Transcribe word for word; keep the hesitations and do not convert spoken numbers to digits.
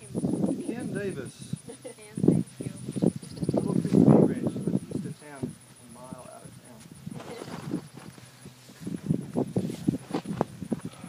Ken Davis. Ken, thank you. Little Creek Bay Ranch, east of town, a mile out of town.